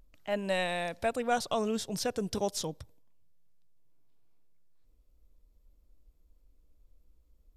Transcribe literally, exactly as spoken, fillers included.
En uh, Patrick, waar is Anneloes ontzettend trots op?